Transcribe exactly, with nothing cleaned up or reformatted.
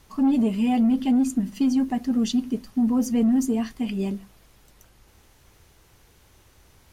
Premier des réels mécanismes physio-pathologiques des thromboses veineuses et artérielles.